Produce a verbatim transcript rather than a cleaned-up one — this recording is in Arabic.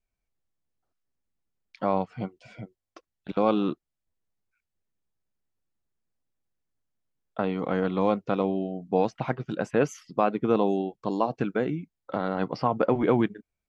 اه، فهمت فهمت. اللي هو ال... ايوه ايوه، اللي هو انت لو بوظت حاجه في الاساس بعد كده لو طلعت الباقي، آه هيبقى صعب قوي قوي.